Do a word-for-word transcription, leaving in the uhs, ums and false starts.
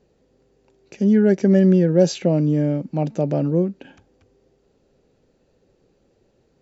can you recommend me a restaurant near Martaban Road